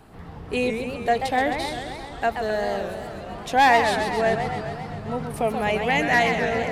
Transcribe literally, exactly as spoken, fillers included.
If the charge of the trash would move from my rent, I will